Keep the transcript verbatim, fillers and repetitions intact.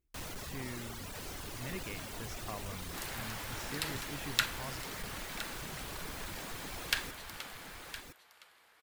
to mitigate this problem and the serious issues it causes.